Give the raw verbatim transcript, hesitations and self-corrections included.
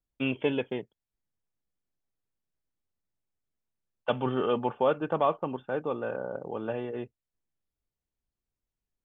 من فين لفين؟ طب بور بور فؤاد دي تبع اصلا بورسعيد ولا ولا هي ايه؟